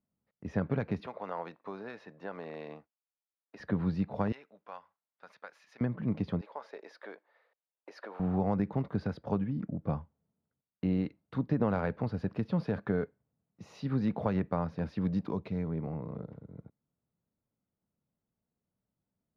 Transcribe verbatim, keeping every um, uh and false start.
Et c'est un peu la question qu'on a envie de poser, c'est de dire: «Mais est-ce que vous y croyez ou pas?» Enfin, c'est pas c'est même plus une question d'y croire, c'est est-ce que est-ce que vous vous rendez compte que ça se produit ou pas? Et tout est dans la réponse à cette question. C'est-à-dire que si vous y croyez pas, c'est-à-dire si vous dites: «OK, oui, bon, heu»